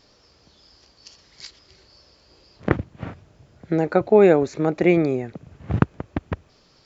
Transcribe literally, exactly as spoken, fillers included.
на какое усмотрение